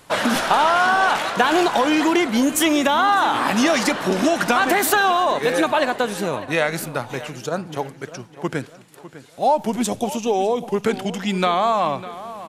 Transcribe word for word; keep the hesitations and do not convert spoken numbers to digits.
아, 나는 얼굴이 민증이다? 아니요, 이제 보고 그다음에. 아, 됐어요. 예. 맥주나 빨리 갖다 주세요. 예, 알겠습니다. 맥주 두 잔, 저 맥주, 볼펜. 볼펜. 어, 볼펜 자꾸 없어져. 볼펜 도둑이 있나?